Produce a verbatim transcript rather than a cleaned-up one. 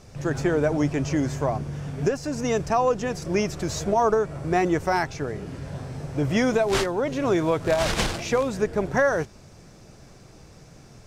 Here that we can choose from. This is the intelligence leads to smarter manufacturing. The view that we originally looked at shows the comparison.